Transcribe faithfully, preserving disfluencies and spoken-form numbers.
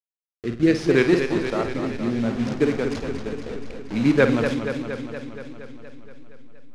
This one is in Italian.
e di essere responsabili di una disgregazione. I leader nazionali